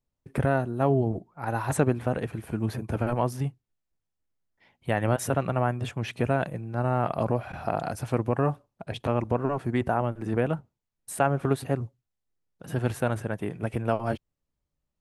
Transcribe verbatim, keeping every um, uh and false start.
فكرة لو على حسب الفرق في الفلوس، انت فاهم قصدي؟ يعني مثلا انا ما عنديش مشكلة ان انا اروح اسافر بره، اشتغل بره في بيئة عمل زبالة، بس اعمل فلوس حلو، اسافر سنة سنتين. لكن لو